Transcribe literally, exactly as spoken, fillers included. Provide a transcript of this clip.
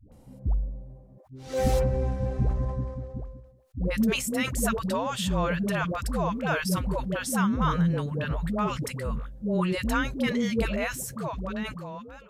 Ett misstänkt sabotage har drabbat kablar som kopplar samman Norden och Baltikum. Oljetanken Eagle S kapade en kabel.